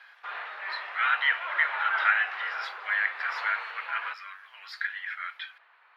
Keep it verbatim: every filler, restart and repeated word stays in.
Sogar die Audiodateien dieses Projektes werden von Amazon ausgeliefert.